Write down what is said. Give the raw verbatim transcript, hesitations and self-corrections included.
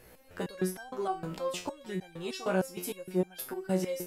которое стало главным толчком для дальнейшего развития ее фермерского хозяйства.